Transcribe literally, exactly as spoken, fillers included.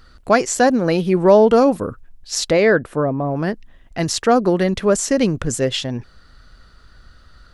Quite suddenly he rolled over, stared for a moment, and struggled into a sitting position.